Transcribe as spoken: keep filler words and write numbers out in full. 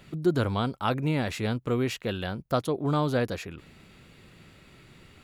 बौध्द धर्मान आग्नेय आशियांत प्रवेश केल्ल्यान ताचो उणाव जायत आशिल्लो.